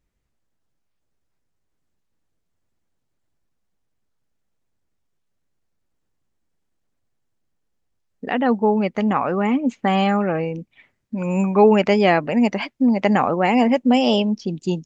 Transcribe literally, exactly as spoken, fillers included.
Lỡ đâu gu người ta nội quá thì sao rồi? Ừ, gu người ta giờ bởi người ta thích, người ta nội quá, người ta thích mấy em chìm chìm